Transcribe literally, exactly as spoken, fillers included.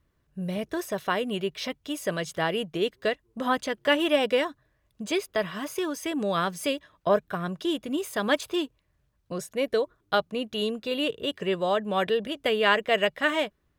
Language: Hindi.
मैं तो सफाई निरीक्षक की समझदारी देखकर भौंचक्का ही रह गया, जिस तरह से उसे मुआवज़े और काम की इतनी समझ थी। उसने तो अपनी टीम के लिए एक रिवॉर्ड मॉडल भी तैयार कर रखा है।